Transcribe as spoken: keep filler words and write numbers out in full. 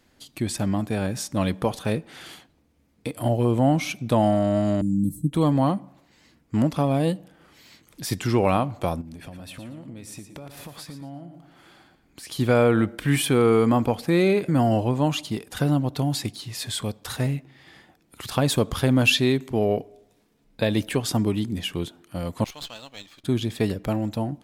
que ça m'intéresse dans les portraits. Et en revanche, dans mes photos à moi, mon travail, c'est toujours là, par des formations, mais c'est pas forcément ce qui va le plus euh, m'importer. Mais en revanche, ce qui est très important, c'est que ce soit très, que le travail soit pré-mâché pour la lecture symbolique des choses. Euh, quand je pense par exemple à une photo que j'ai faite il y a pas longtemps,